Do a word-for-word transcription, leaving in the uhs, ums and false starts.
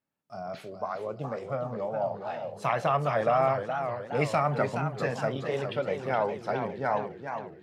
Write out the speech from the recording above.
誒腐敗喎，啲味香咗喎，曬衫都係啦，你衫就咁即係洗衣機拎出嚟之後，洗完之後。